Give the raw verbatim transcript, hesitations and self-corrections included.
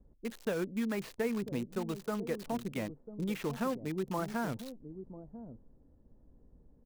If so, you may stay with me till the sun gets hot again, and you shall help me with my house."